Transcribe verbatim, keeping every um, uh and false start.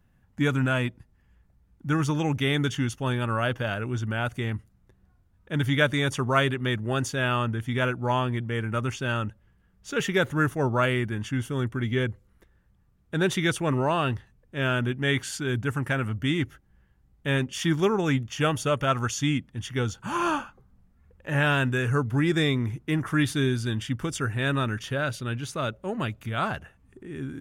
the other night, there was a little game that she was playing on her iPad. It was a math game. And if you got the answer right, it made one sound. If you got it wrong, it made another sound. So she got three or four right, and she was feeling pretty good. And then she gets one wrong, and it makes a different kind of a beep. And she literally jumps up out of her seat, and she goes, ah! And her breathing increases, and she puts her hand on her chest. And I just thought, oh, my God,